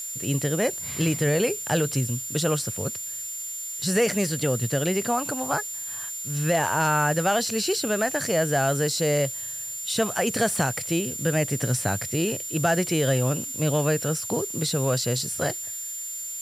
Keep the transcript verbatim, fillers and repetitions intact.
אינטרנט, ליטרלי, על אוטיזם, בשלוש שפות, שזה הכניס אותי עוד יותר לדיכאון כמובן, והדבר השלישי שבאמת הכי עזר זה שהתרסקתי, באמת התרסקתי, איבדתי היריון מרוב ההתרסקות בשבוע שש עשרה,